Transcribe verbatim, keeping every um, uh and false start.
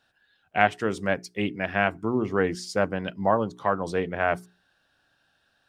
Astros, Mets, eight and a half. Brewers, Rays, seven. Marlins, Cardinals, eight and a half.